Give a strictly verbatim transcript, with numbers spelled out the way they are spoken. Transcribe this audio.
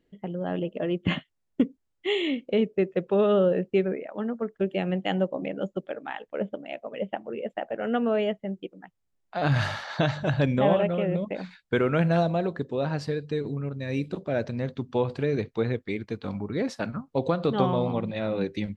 saludable que ahorita este, te puedo decir, digamos, ¿no? Porque últimamente ando comiendo súper mal, por eso me voy a comer esa hamburguesa, pero no me voy a sentir mal. Ah, La no, verdad no, que no. deseo. Pero no es nada malo que puedas hacerte un horneadito para tener tu postre después de pedirte tu hamburguesa, ¿no? ¿O cuánto toma un No. horneado de tiempo?